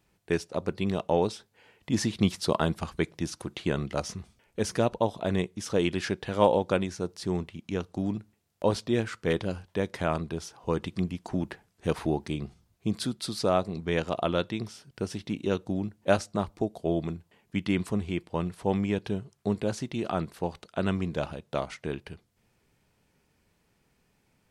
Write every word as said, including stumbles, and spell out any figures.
lässt aber Dinge aus, die sich nicht so einfach wegdiskutieren lassen. Es gab auch eine israelische Terrororganisation, die Irgun, aus der später der Kern des heutigen Likud hervorging. Hinzuzusagen wäre allerdings, dass sich die Irgun erst nach Pogromen wie dem von Hebron formierte und dass sie die Antwort einer Minderheit darstellte.